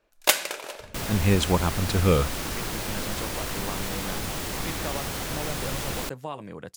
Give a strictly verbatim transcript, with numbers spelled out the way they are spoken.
And here's what happened to her. Mitkä ovat molempien osapuolten valmiudet